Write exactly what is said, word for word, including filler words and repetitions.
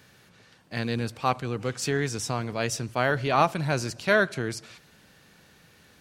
And in his popular book series, A Song of Ice and Fire, he often has his characters